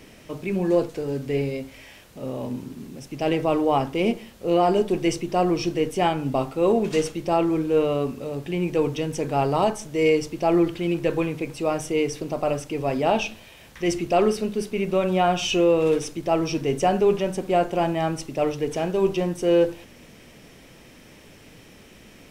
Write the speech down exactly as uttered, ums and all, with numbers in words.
Primul lot de uh, spitale evaluate, uh, alături de Spitalul Județean Bacău, de Spitalul uh, Clinic de Urgență Galați, de Spitalul Clinic de Boli Infecțioase Sfânta Parascheva Iași, de Spitalul Sfântul Spiridon Iași, uh, Spitalul Județean de Urgență Piatra Neamț, Spitalul Județean de Urgență